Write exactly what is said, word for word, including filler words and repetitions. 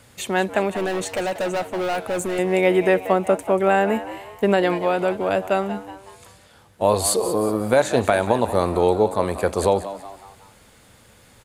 És mentem, úgyhogy nem is kellett azzal foglalkozni, hogy még egy időpontot foglalni, úgyhogy nagyon boldog voltam. Az versenypályán vannak olyan dolgok, amiket az autó